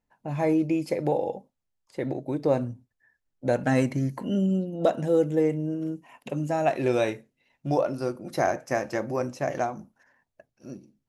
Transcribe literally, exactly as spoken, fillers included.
hay đi chạy bộ, chạy bộ cuối tuần. Đợt này thì cũng bận hơn lên, đâm ra lại lười, muộn rồi cũng chả chả chả buồn chạy lắm.